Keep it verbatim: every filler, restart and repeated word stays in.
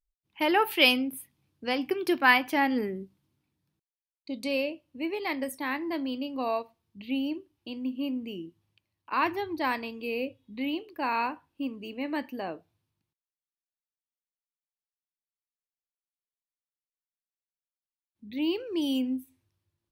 Hello friends, welcome to my channel. Today we will understand the meaning of dream in Hindi. आज हम जानेंगे dream का हिंदी में मतलब। Dream means